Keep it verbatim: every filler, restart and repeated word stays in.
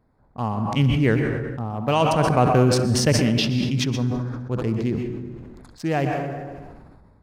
um, in here, uh, but I'll talk about those in a second and show you each of them what they do. So yeah, I,